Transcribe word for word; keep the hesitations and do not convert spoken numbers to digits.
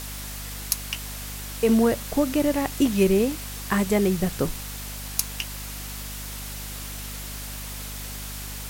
Imwe kuongerera igiri anja ni ithatu.